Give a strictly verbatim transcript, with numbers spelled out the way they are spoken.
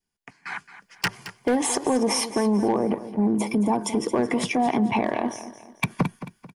This was a springboard for him to conduct his orchestra in Paris.